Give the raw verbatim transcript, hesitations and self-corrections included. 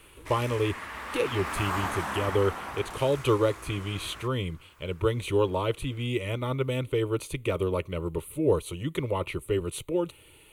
Finally, get your T V together. It's called DirecTV Stream, and it brings your live T V and on-demand favorites together like never before, so you can watch your favorite sports